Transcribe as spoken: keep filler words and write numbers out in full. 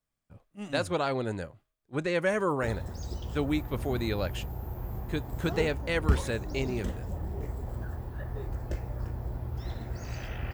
Mm-mm. That's what I want to know. Would they have ever ran it the week before the election? Could could they have ever said any of this?